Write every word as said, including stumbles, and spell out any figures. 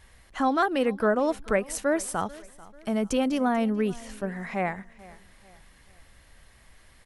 Helma made a girdle of brakes for herself and a dandelion wreath for her hair.